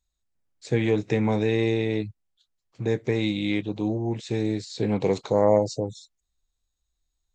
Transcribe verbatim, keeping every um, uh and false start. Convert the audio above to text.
Se vio el tema de, de pedir dulces en otras casas.